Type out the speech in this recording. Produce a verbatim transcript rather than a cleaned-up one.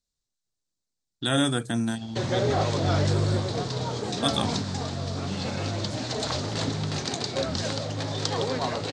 لا لا، ده كان. اه طبعا.